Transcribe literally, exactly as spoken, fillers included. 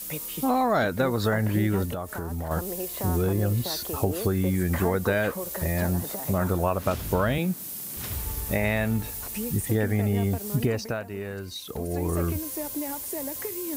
Alright, that was our interview with Doctor Mark Williams. Hopefully you enjoyed that and learned a lot about the brain. And if you have any guest ideas or